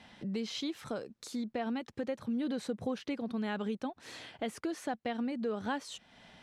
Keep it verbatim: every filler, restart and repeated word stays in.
des chiffres qui permettent peut-être mieux de se projeter quand on est abritant. Est-ce que ça permet de rassurer